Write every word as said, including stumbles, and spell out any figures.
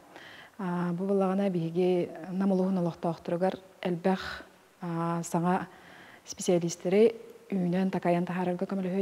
Бу баллагана биги намылугун олохтоохтургар элбэх саңа специалисттери үйнен такаян тахарга көмөлө